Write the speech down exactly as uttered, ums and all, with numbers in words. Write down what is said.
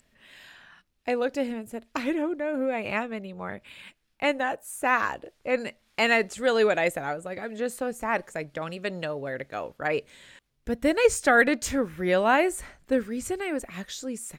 I looked at him and said, I don't know who I am anymore. And that's sad. And and it's really what I said. I was like, I'm just so sad because I don't even know where to go, right? But then I started to realize the reason I was actually sad